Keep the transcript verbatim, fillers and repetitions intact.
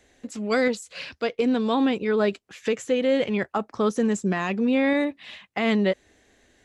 It's worse, but in the moment, you're, like, fixated and you're up close in this mag mirror, and